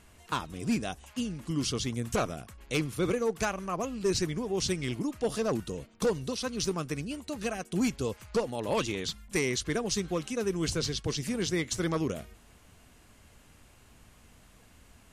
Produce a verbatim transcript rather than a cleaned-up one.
A medida, incluso sin entrada. En febrero, carnaval de seminuevos en el Grupo Gedauto, con dos años de mantenimiento gratuito, como lo oyes. Te esperamos en cualquiera de nuestras exposiciones de Extremadura.